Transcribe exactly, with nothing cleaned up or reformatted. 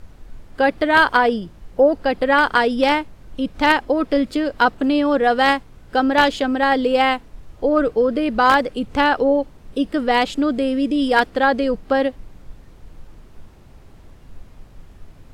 कटरा आई ओह् कटरा आइयै इत्थै होटल च अपने ओह् रवै कमरा शमरा लेऐ होर ओह्दे बाद इत्थै ओह् इक वैश्णो देवी दी यात्रा दे उप्पर